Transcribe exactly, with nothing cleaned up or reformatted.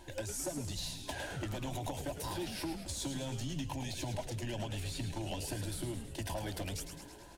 samedi. Il va donc encore faire très chaud ce lundi, des conditions particulièrement difficiles pour celles et ceux qui travaillent en extérieur.